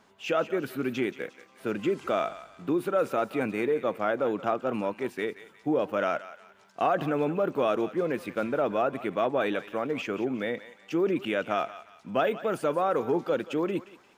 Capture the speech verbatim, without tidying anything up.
शातिर सुरजीत सुरजीत का दूसरा साथी अंधेरे का फायदा उठाकर मौके से हुआ फरार। आठ नवंबर को आरोपियों ने सिकंदराबाद के बाबा इलेक्ट्रॉनिक शोरूम में चोरी किया था। बाइक पर सवार होकर चोरी